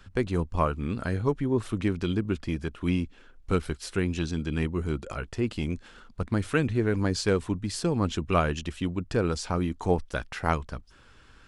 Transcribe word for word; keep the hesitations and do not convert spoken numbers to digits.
Beg your pardon. I hope you will forgive the liberty that we, perfect strangers in the neighborhood, are taking, but my friend here and myself would be so much obliged if you would tell us how you caught that trout up.